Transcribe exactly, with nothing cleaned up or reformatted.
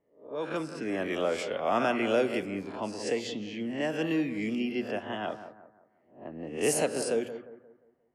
Welcome to the Andy Lowe Show. I'm Andy Lowe, giving you the conversations you never knew you needed to have. And in this episode,